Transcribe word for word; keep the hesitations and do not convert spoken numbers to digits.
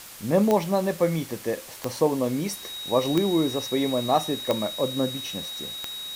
Не можна не помітити стосовно міст важливої за своїми наслідками однобічності.